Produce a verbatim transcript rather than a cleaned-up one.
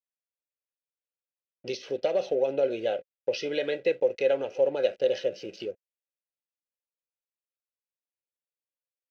Disfrutaba jugando al billar, posiblemente porque era una forma de hacer ejercicio.